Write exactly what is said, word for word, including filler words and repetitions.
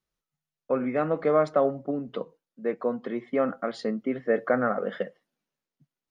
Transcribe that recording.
olvidando que basta un punto de contrición al sentir cercana la vejez.